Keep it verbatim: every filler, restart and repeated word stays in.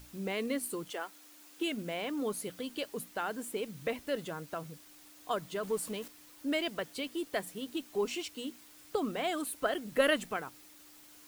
मैंने सोचा कि मैं मौसीकी के उस्ताद से बेहतर जानता हूँ, और जब उसने मेरे बच्चे की तस्हीह की कोशिश की तो मैं उस पर गरज पड़ा।